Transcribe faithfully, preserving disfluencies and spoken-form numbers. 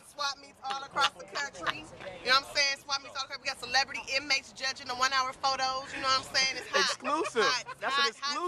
Swap meets all across the country. You know what I'm saying? Swap meets all across. We got celebrity inmates judging the one-hour photos. You know what I'm saying? It's hot. Exclusive. Hot, That's hot, an exclusive. Hot.